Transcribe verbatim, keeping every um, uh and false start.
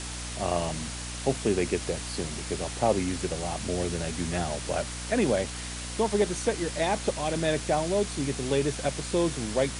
Um, hopefully they get that soon, because I'll probably use it a lot more than I do now. But anyway, don't forget to set your app to automatic download so you get the latest episodes right